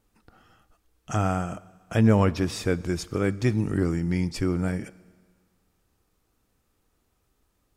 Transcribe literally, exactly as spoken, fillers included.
Uh, I know I just said this, but I didn't really mean to, and I